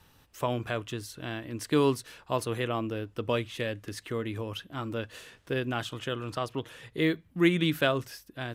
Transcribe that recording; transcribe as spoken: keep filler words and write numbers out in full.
phone pouches uh, in schools, also hit on the, the bike shed, the security hut and the, the National Children's Hospital. It really felt uh,